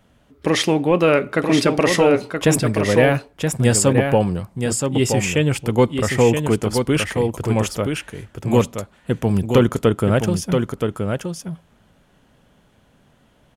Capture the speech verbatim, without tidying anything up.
Прошлого года, как он у тебя прошел? Как честно он тебя говоря, прошел? Честно не особо говоря, помню. Не особо есть помню. ощущение, что год есть прошел какой-то вспышкой, год потому что вспышкой, потому год, что я помню, только-только начался, только-только начался.